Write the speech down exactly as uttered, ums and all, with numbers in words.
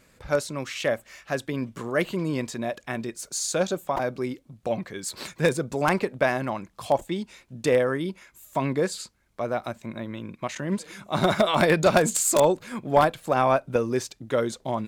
personal chef has been breaking the internet, and it's certifiably bonkers. There's a blanket ban on coffee, dairy, fungus. By that, I think they mean mushrooms, uh, iodized salt, white flour, the list goes on.